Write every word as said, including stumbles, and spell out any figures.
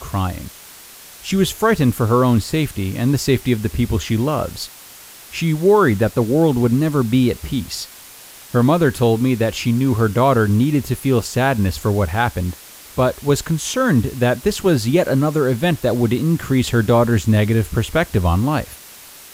crying. She was frightened for her own safety and the safety of the people she loves. She worried that the world would never be at peace. Her mother told me that she knew her daughter needed to feel sadness for what happened, but was concerned that this was yet another event that would increase her daughter's negative perspective on life.